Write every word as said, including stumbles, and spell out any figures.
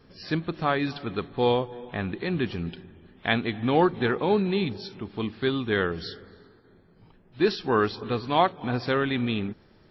sympathized with the poor and the indigent, and ignored their own needs to fulfill theirs. This verse does not necessarily mean